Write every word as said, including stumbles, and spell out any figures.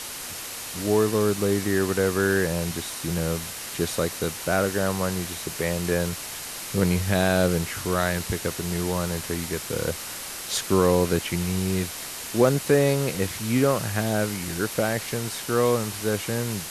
warlord lady or whatever, and just, you know, just like the battleground one, you just abandon the one you have and try and pick up a new one until you get the scroll that you need. One thing, if you don't have your faction scroll in possession,